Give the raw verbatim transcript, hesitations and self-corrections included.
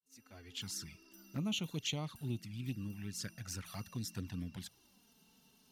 Цікаві часи. На наших очах у Литві відновлюється екзархат Константинопольського.